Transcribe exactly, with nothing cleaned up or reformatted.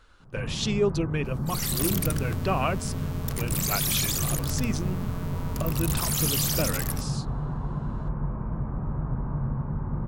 Their shields are made of mushrooms and their darts, when radishes are out of season, of the tops of asparagus.